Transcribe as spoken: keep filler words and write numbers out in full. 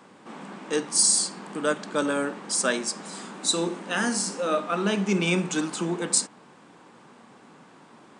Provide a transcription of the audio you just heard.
its product color size. So as uh, unlike the name drill through, it's